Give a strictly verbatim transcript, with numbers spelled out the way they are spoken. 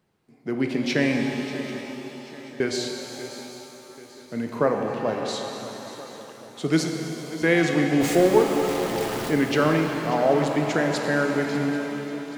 that we can change this an incredible place. So this day, as we move forward in a journey, I'll always be transparent with you.